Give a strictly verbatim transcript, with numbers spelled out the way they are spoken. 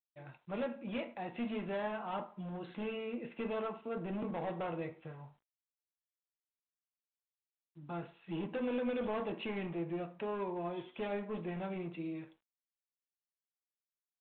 मतलब ये ऐसी चीज है, आप मोस्टली इसकी तरफ दिन में बहुत बार देखते हो। बस ये तो मतलब मैंने बहुत अच्छी हिंट दे दी, अब तो इसके आगे कुछ देना भी नहीं चाहिए।